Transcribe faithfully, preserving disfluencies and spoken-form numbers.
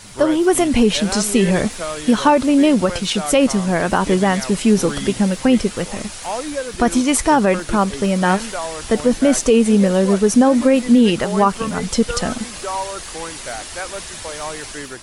Though he was impatient to see her, he hardly knew what he should say to her about his aunt's refusal to become acquainted with her. But he discovered, promptly enough, that with Miss Daisy Miller there was no great need of walking on tiptoe.